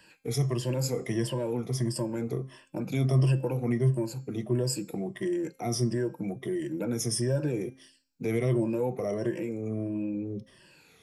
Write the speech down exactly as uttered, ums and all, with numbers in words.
Esas personas que ya son adultas en este momento han tenido tantos recuerdos bonitos con esas películas y como que han sentido como que la necesidad de, de ver algo nuevo para ver en